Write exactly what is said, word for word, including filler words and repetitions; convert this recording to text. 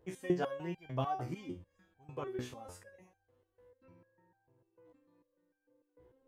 से जानने के बाद ही उन पर विश्वास करें।